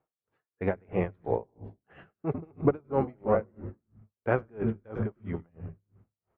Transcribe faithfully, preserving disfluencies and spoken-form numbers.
They got their hands full. But it's gonna be fun. That's good. That's good for you, man.